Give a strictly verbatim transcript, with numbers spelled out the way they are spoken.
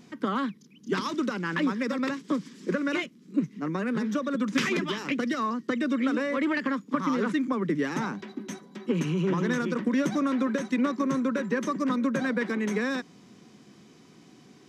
ಯಾವ ದುಡ್ಡ ನನ್ನ ಮಗನ ಇದಳ ಮೇಲೆ ಇದಳ ಮೇಲೆ ನನ್ನ ಮಗನ ನನ್ನ ಜೋಬಲ್ಲಿ ದುಡ್ಡು ತೆಗ್ಯೋ ತೆಗ್ಯೋ ದುಡ್ಡಲ್ಲ ಹೊಡಿಬೇಡ ಕಣ ಕೊಡ್ತೀನಿ ಸಿಂಕ್ ಮಾಡ್ಬಿಟ್ಟಿದ್ಯಾ ಮಗನೇ ಹತ್ರ ಕುಡಿಯೋಕ್ಕೂ ನನ್ನ ದುಡ್ಡೆ ತಿನ್ನೋಕ್ಕೂ ನನ್ನ ದುಡ್ಡೆ ದೇಪಕ್ಕೂ ನನ್ನ ದುಡ್ಡೇನೆ ಬೇಕಾ ನಿನ್ಗೆ